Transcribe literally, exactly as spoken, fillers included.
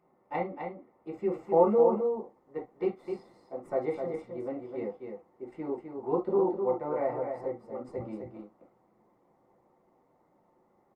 And and if you follow the tips and suggestions given here, here, if you if you go through whatever I have said once again,